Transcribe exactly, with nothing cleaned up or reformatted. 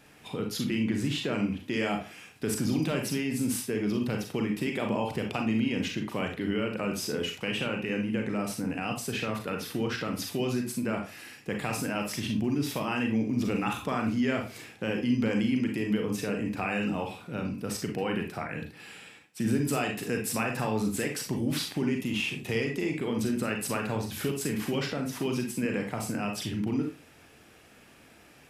zu den Gesichtern der, des Gesundheitswesens, der Gesundheitspolitik, aber auch der Pandemie ein Stück weit gehört, als Sprecher der niedergelassenen Ärzteschaft, als Vorstandsvorsitzender der Kassenärztlichen Bundesvereinigung, unsere Nachbarn hier äh, in Berlin, mit denen wir uns ja in Teilen auch ähm, das Gebäude teilen. Sie sind seit äh, zweitausendsechs berufspolitisch tätig und sind seit zweitausendvierzehn Vorstandsvorsitzender der Kassenärztlichen Bundesvereinigung.